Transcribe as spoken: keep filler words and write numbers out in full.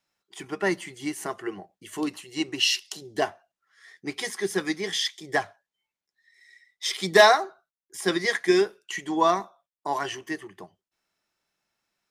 Tu ne peux pas étudier simplement. Il faut étudier Beshkida. Mais qu'est-ce que ça veut dire Shkida? Shkida, ça veut dire que tu dois en rajouter tout le temps.